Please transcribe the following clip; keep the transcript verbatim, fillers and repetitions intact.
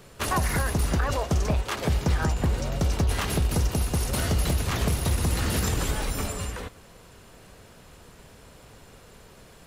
That hurts. I won't miss this time.